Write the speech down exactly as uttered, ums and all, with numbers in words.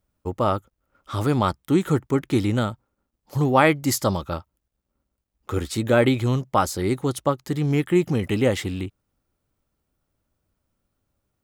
येवपाक हांवें मात्तूय खटपट केलीना म्हूण वायट दिसता म्हाका. घरची गाडी घेवन पासयेक वचपाक तरी मेकळीक मेळटली आशिल्ली.